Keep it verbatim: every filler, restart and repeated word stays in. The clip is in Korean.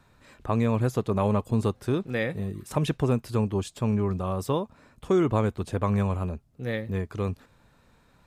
방영을 했었죠. 나훈아 콘서트. 네. 예, 삼십 퍼센트 정도 시청률 나와서 토요일 밤에 또 재방영을 하는 네. 네, 그런